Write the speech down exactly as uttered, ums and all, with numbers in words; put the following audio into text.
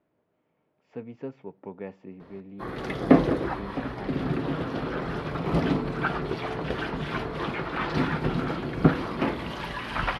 Services were progressively reduced during the time.